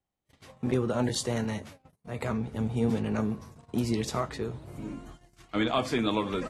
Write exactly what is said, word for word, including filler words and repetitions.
and be able to understand that, like, I'm I'm human and I'm easy to talk to. I mean, I've seen a lot of the